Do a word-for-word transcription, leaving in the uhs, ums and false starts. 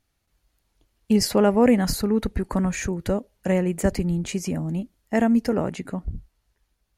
Il suo lavoro in assoluto più conosciuto, realizzato in incisioni, era mitologico.